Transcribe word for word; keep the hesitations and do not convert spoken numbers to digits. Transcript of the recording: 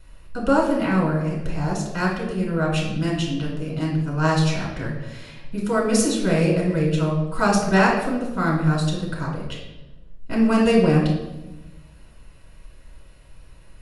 Above an hour had passed after the interruption mentioned at the end of the last chapter, before Missus Ray and Rachel crossed back from the farmhouse to the cottage. And when they went,